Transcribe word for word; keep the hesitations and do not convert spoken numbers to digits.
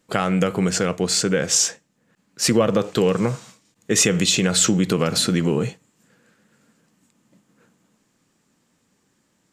Kanda come se la possedesse. Si guarda attorno e si avvicina subito verso di voi.